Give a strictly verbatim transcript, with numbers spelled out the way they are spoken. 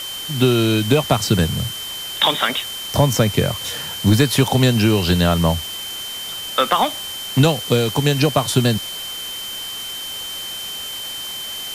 de, d'heures par semaine? trente-cinq. trente-cinq heures. Vous êtes sur combien de jours généralement? euh, Par an? Non, euh, combien de jours par semaine?